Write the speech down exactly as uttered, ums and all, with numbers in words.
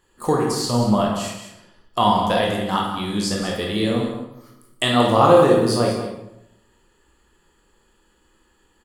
recorded so much um, that I did not use in my video. And a lot of it was like,